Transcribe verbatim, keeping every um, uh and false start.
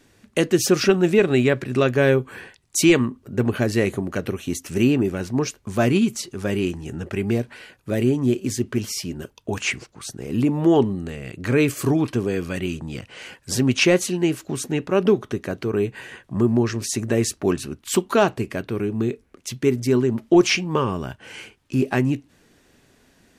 Это совершенно верно. Я предлагаю тем домохозяйкам, у которых есть время и возможность, варить варенье. Например, варенье из апельсина. Очень вкусное. Лимонное, грейпфрутовое варенье. Замечательные вкусные продукты, которые мы можем всегда использовать. Цукаты, которые мы теперь делаем очень мало. И они